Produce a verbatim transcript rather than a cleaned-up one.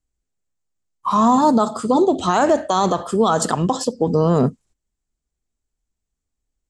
아, 나 그거 한번 봐야겠다. 나 그거 아직 안 봤었거든.